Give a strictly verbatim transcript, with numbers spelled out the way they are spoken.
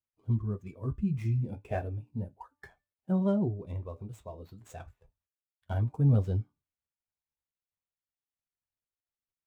member of the R P G Academy Network. Hello, and welcome to Swallows of the South. I'm Quinn Wilson.